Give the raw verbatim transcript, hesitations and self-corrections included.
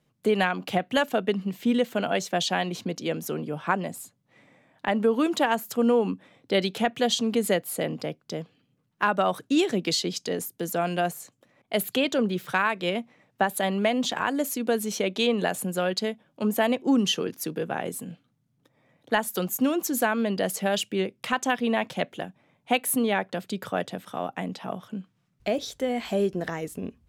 Den Namen Kepler verbinden viele von euch wahrscheinlich mit ihrem Sohn Johannes. Ein berühmter Astronom, der die Keplerschen Gesetze entdeckte. Aber auch ihre Geschichte ist besonders. Es geht um die Frage, was ein Mensch alles über sich ergehen lassen sollte, um seine Unschuld zu beweisen. Lasst uns nun zusammen in das Hörspiel Katharina Kepler, Hexenjagd auf die Kräuterfrau eintauchen. Echte Heldenreisen